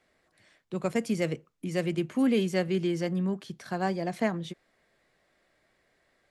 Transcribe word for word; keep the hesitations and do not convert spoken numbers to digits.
Donc, en fait, ils avaient, ils avaient des poules et ils avaient les animaux qui travaillent à la ferme.